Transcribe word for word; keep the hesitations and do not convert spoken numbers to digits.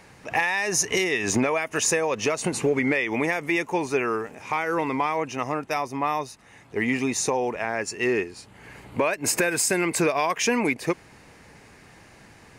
as is. No after sale adjustments will be made. When we have vehicles that are higher on the mileage than one hundred thousand miles, they're usually sold as is. But instead of sending them to the auction, we took